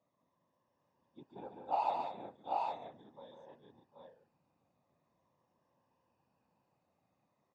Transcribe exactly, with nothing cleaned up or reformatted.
You could have died, you could have died everywhere, I didn't declare.